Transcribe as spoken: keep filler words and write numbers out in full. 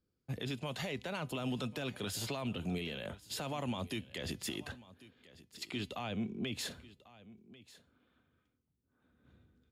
Ja sit mä oon, hei, tänään tulee muuten telkkarista Slumdog Millionaire. Sä varmaan tykkäisit siitä. Sitten kysyt, ai, miksi?